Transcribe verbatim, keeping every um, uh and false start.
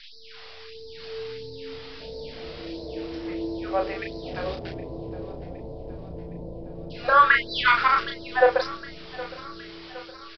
No me